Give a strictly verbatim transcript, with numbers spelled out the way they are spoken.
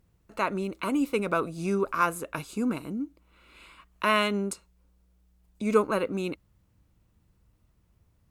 that mean anything about you as a human, and you don't let it mean